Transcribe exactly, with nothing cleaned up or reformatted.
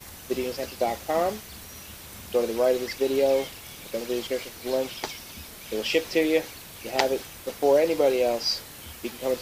video center dot com. Go to the right of this video, look under the description for the link. It will ship to you. You have it before anybody else. You can come into